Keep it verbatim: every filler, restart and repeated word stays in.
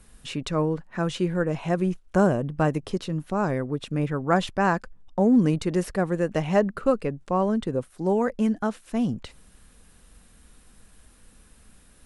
She told how she heard a heavy thud by the kitchen fire, which made her rush back, only to discover that the head cook had fallen to the floor in a faint.